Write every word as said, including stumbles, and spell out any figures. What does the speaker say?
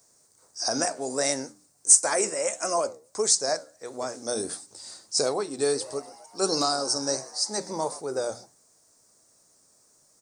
and that will then stay there, and I push that, it won't move. So what you do is put little nails in there, snip them off with a